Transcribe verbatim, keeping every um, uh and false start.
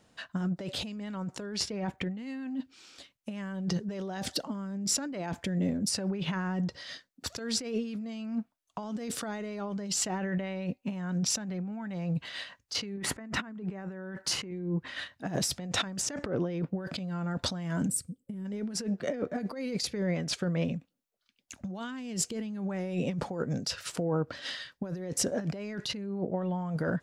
Um, they came in on Thursday afternoon and they left on Sunday afternoon. So we had Thursday evening, all day Friday, all day Saturday, and Sunday morning to spend time together, to uh, spend time separately working on our plans. And it was a, a great experience for me. Why is getting away important for whether it's a day or two or longer?